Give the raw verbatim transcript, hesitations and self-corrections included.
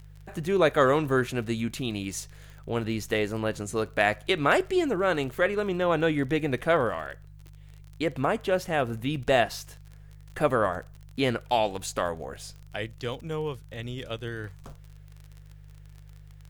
have to do like our own version of the Utinis one of these days on Legends Look Back. It might be in the running. Freddie, let me know. I know you're big into cover art. It might just have the best cover art in all of Star Wars. I don't know of any other